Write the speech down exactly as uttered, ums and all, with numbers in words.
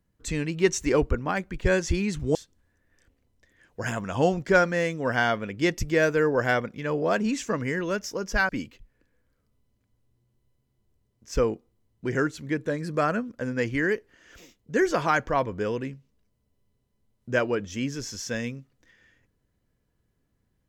He gets the open mic because he's one. We're having a homecoming. We're having a get together. We're having, you know what? He's from here. Let's let's have speak. So we heard some good things about him, and then they hear it. There's a high probability that what Jesus is saying